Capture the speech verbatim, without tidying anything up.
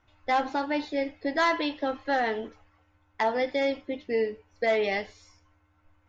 The observation could not be confirmed and was later proved to be spurious.